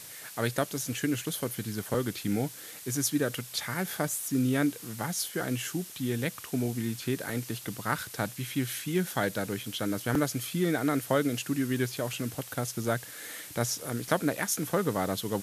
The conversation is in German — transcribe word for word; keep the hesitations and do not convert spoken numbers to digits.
Aber ich glaube, das ist ein schönes Schlusswort für diese Folge, Timo. Es ist wieder total faszinierend, was für einen Schub die Elektromobilität eigentlich gebracht hat, wie viel Vielfalt dadurch entstanden ist. Wir haben das in vielen anderen Folgen in Studiovideos hier auch schon im Podcast gesagt, dass, ähm, ich glaube in der ersten Folge war das sogar,